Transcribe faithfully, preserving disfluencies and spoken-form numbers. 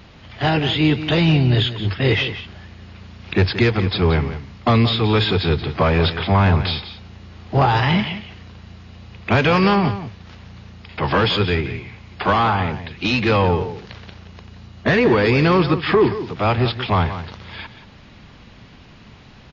How does he obtain this confession? It's given to him, unsolicited by his clients. Why? I don't know. Perversity, pride, ego. Anyway, he knows the truth about his client.